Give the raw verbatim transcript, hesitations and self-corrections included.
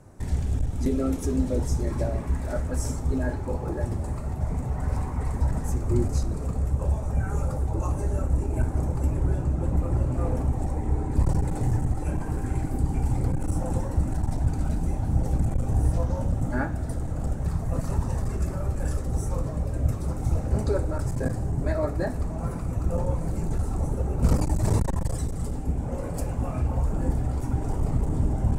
Johnson bags niya daw. Tapos inalcoholan niya. Si Gucci. Ha? Ang Club Master? May order?